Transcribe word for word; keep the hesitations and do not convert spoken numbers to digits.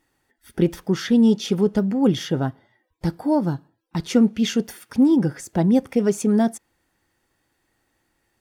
в предвкушении чего-то большего, такого, о чем пишут в книгах с пометкой восемнадцать.